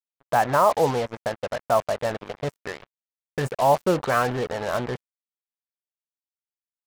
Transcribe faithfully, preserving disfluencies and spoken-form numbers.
that not only have a sense of our self-identity and history, but is also grounded in an understanding